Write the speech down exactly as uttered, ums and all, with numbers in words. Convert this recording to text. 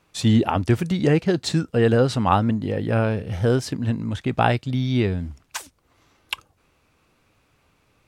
sige, at det er fordi, jeg ikke havde tid, og jeg lavede så meget, men jeg, jeg havde simpelthen måske bare ikke lige... Øh,